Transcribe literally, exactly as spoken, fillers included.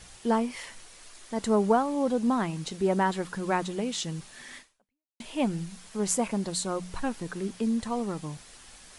Life, that to a well-ordered mind should be a matter of congratulation, appeared to him for a second or so perfectly intolerable.